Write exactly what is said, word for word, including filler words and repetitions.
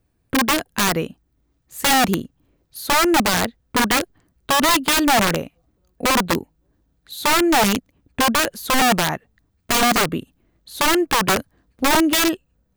ᱴᱩᱰᱟᱹᱜ ᱟᱨᱮ, ᱥᱤᱱᱫᱷᱤ ᱥᱚᱱ ᱵᱟᱨ ᱴᱩᱰᱟᱹᱜ ᱛᱩᱨᱩᱭ ᱜᱮᱞ ᱢᱚᱬᱮ, ᱩᱨᱫᱩ ᱥᱚᱱ ᱢᱤᱫ ᱴᱩᱰᱟᱹᱜ ᱥᱩᱱ ᱵᱟᱨ, ᱯᱟᱧᱡᱟᱵᱤ ᱥᱚᱱ ᱴᱩᱰᱟᱹᱜ ᱯᱩᱱ ᱜᱮᱞ